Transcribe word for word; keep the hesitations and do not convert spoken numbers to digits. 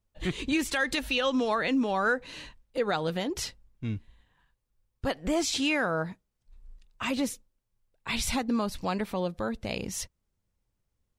You start to feel more and more irrelevant. Hmm. But this year, I just, I just had the most wonderful of birthdays.